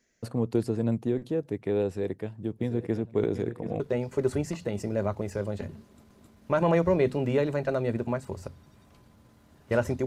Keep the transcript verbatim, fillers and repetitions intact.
Mas como tu estás em Antioquia, te queda cerca. Eu penso que isso pode ser como... Eu tenho, foi da sua insistência em me levar a conhecer o Evangelho. Mas mamãe, eu prometo, um dia ele vai entrar na minha vida com mais força. E ela sentiu